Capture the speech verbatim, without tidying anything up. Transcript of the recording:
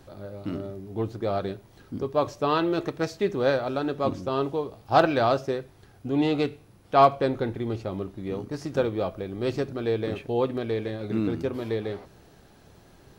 गुजर के आ रहे हैं। तो पाकिस्तान में कैपेसिटी तो है, अल्लाह ने पाकिस्तान को हर लिहाज से दुनिया के टॉप टेन कंट्री में शामिल किया हो, किसी तरह भी आप ले लें, मैशत में ले लें, फौज में ले लें, एग्रीकल्चर में ले लें,